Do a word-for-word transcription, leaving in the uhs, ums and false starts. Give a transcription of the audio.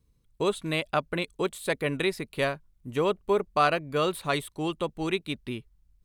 ਉਸ ਨੇ ਆਪਣੀ ਉੱਚ ਸੈਕੰਡਰੀ ਸਿੱਖਿਆ Jodhpur park girls high school ਤੋਂ ਪੂਰੀ ਕੀਤੀ।